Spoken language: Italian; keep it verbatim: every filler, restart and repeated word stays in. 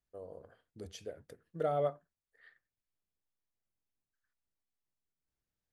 No, d'Occidente. Brava.